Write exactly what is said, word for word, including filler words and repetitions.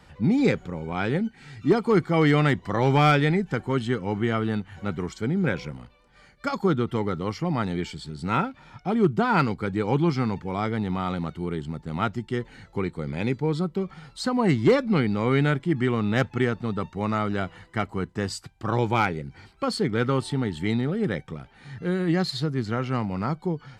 nije provaljen, iako je kao i onaj provaljeni također objavljen na društvenim mrežama. Kako je do toga došlo, manje više se zna, ali u danu kad je odloženo polaganje male mature iz matematike, koliko je meni poznato, samo je jednoj novinarki bilo neprijatno da ponavlja kako je test provaljen, pa se gledaocima izvinila i rekla: e, ja se sad izražavam onako